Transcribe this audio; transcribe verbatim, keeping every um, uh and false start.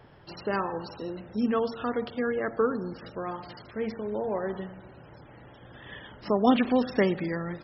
ourselves, and He knows how to carry our burdens for us. Praise the Lord. So, wonderful Savior,